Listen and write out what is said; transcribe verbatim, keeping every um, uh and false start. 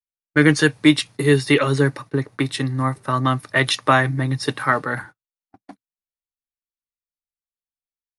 Meganship Beach is the other public beach in North Falmouth edged by Meganship Harbour.